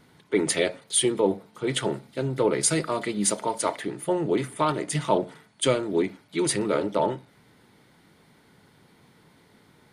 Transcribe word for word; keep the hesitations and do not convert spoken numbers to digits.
並且宣布佢從印度尼西亞嘅二十國集團峰會返嚟之後，將會邀請兩黨